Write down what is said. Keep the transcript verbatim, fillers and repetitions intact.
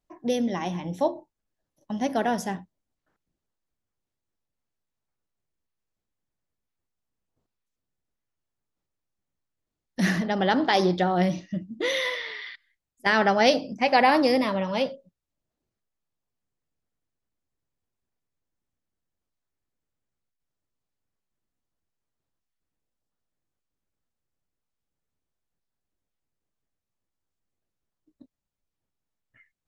đem lại hạnh phúc. Ông thấy câu đó là sao? Đâu mà lắm tay vậy trời. Sao đồng ý? Thấy câu đó như thế nào mà đồng ý?